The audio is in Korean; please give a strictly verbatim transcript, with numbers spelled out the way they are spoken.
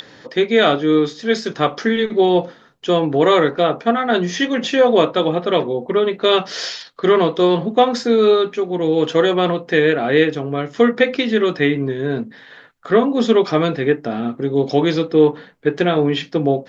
되게 아주 스트레스 다 풀리고 좀 뭐라 그럴까 편안한 휴식을 취하고 왔다고 하더라고. 그러니까 그런 어떤 호캉스 쪽으로 저렴한 호텔 아예 정말 풀 패키지로 돼 있는 그런 곳으로 가면 되겠다. 그리고 거기서 또 베트남 음식도 먹고